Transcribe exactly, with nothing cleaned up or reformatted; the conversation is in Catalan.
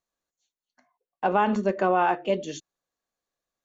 Abans d'acabar aquests estudis,